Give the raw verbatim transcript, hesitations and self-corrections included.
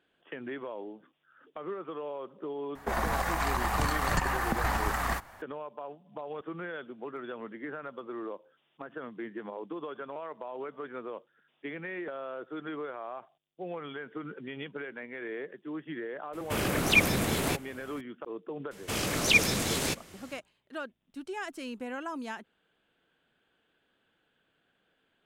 ထင်သေးပါဘူး။ဘာဖြစ်လို့ဆိုတော့ဟိုကျွန်တော်ကပါဝင်ဆွေးနွေးတဲ့လူဗုဒ္ဓကြောင့်ဒီကိစ္စနဲ့ပတ်သက်လို့တော့မှတ်ချက်မပေးချင်ပါဘူး။သို့တော့ကျွန်တော်ကတော့ဘာဝဲပြောချင်လဲဆိုတော့ဒီကနေ့ဆွေးနွေးပွဲဟာပုံမှန်လင်းဆွေးအမြင်ချင်းပြတဲ့နိုင်ငံတွေအကျိုးရှိတယ်အားလုံးကပုံမြင်တယ်လို့ယူဆလို့သုံးသပ်တယ်။ဟုတ်ကဲ့အဲ့တော့ဒုတိယအကြိမ်ဘယ်တော့လောက်များ